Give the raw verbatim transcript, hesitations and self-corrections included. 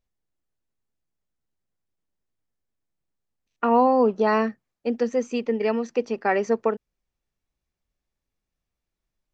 Oh, ya. Entonces sí, tendríamos que checar eso por